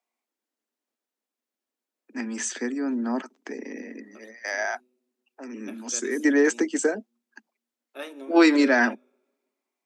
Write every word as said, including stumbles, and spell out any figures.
Hemisferio norte. No sé, diré este quizá. Ay, no. Uy, mira.